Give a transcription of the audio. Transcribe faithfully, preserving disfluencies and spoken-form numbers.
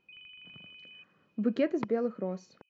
букет из белых роз